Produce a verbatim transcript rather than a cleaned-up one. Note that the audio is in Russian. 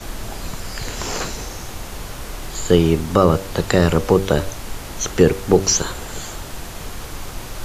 Заебала такая работа Сбербокса.